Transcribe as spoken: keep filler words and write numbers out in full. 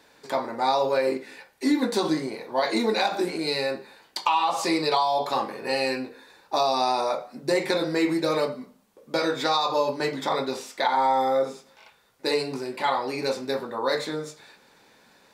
Coming a mile away, even till the end, right? Even at the end, I seen it all coming, and uh, they could have maybe done a better job of maybe trying to disguise things and kind of lead us in different directions.